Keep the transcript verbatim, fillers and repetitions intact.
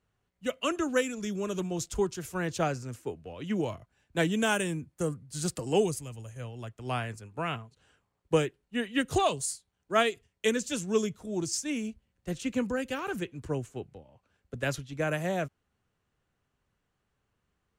you're underratedly one of the most tortured franchises in football. You are. Now, you're not in the just the lowest level of hell like the Lions and Browns, but you're you're close, right? And it's just really cool to see that you can break out of it in pro football. But that's what you got to have.